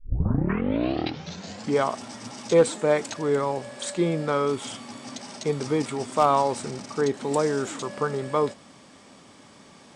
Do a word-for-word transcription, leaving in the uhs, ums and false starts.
Yeah, S VEC will scan those individual files and create the layers for printing both.